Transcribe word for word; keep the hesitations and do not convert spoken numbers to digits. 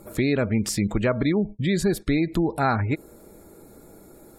Feira vinte e cinco de abril diz respeito à